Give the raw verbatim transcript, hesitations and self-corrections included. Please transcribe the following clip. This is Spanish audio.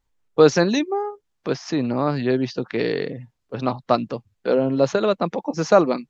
Pues en Lima, pues sí, ¿no? Yo he visto que, pues no, tanto, pero en la selva tampoco se salvan.